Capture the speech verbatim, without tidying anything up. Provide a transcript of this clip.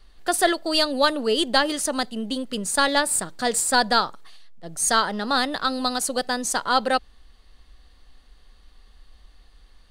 Kasalukuyang one-way dahil sa matinding pinsala sa kalsada. Dagsaan naman ang mga sugatan sa Abra